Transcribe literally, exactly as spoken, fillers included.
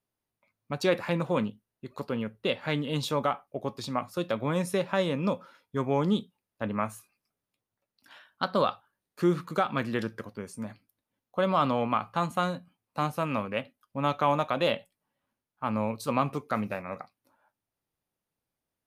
間違えて肺の方に行くことによって肺に炎症が起こってしまう。そういった誤嚥性肺炎の予防になります。あとは空腹が紛れるってことですね。これもあの、まあ、炭酸、炭酸なのでお腹の中であのちょっと満腹感みたいなのが